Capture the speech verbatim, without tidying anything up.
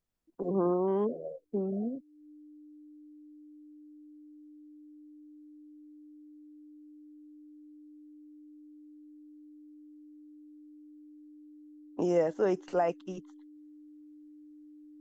Uhum, sim. Yeah, so it's like it's